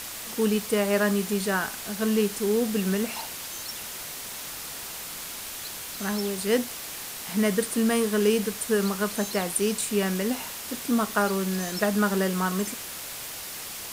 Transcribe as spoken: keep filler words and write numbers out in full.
الكولي تاعي راني ديجا غليته بالملح، راه واجد. هنا درت الماء يغلي، درت مغرفه تاع زيت، شويه ملح، درت المقارون بعد ما غلى المرميط،